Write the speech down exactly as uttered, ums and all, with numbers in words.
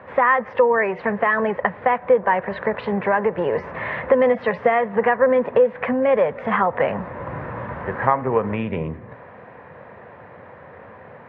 Sad stories from families affected by prescription drug abuse. The minister says the government is committed to helping. To come to a meeting